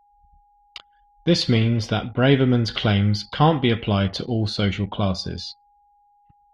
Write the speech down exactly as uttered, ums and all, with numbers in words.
This means that Braverman's claims can't be applied to all social classes.